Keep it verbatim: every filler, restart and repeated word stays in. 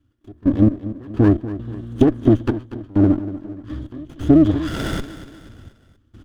Jetzt ist